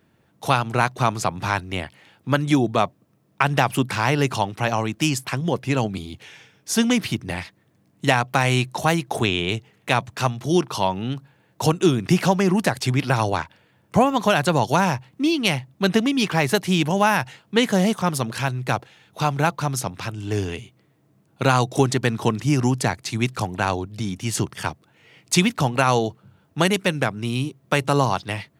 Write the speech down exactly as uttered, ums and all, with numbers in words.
ความรักความสัมพันธ์เนี่ยมันอยู่แบบอันดับสุดท้ายเลยของ priorities ทั้งหมดที่เรามีซึ่งไม่ผิดนะอย่าไปไขว้เขวกับคำพูดของคนอื่นที่เขาไม่รู้จักชีวิตเราอ่ะเพราะว่าบางคนอาจจะบอกว่านี่ไงมันถึงไม่มีใครสักทีเพราะว่าไม่เคยให้ความสำคัญกับความรักความสัมพันธ์เลยเราควรจะเป็นคนที่รู้จักชีวิตของเราดีที่สุดครับชีวิตของเราไม่ได้เป็นแบบนี้ไปตลอดนะ